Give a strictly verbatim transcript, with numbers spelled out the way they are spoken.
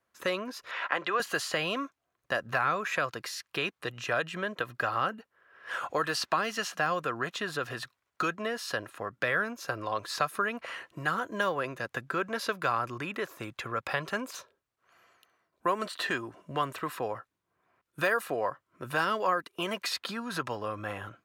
things, and doest the same, that thou shalt escape the judgment of God? Or despisest thou the riches of his goodness and forbearance and longsuffering, not knowing that the goodness of God leadeth thee to repentance? Romans two, one through four. Therefore thou art inexcusable, O man,